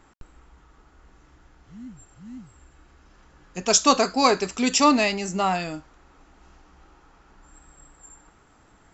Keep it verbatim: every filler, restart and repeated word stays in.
Это что такое? Ты включенная, не знаю.